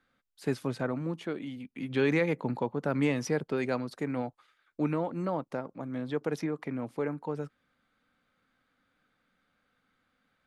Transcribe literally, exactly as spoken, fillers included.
se esforzaron mucho y, y yo diría que con Coco también, ¿cierto? Digamos que no, uno nota, o al menos yo percibo que no fueron cosas